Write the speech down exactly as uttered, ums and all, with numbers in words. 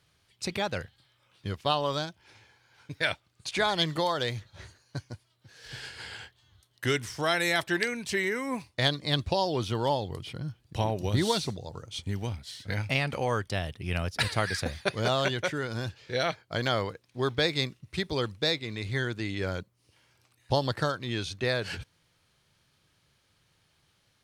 together. You follow that? Yeah. It's John and Gordy. Good Friday afternoon to you. And and Paul was a walrus, right? Paul was. He was a walrus. He was, yeah. And or dead. You know, it's it's hard to say. Well, you're true. Huh? Yeah. I know. We're begging, people are begging to hear the uh, Paul McCartney is dead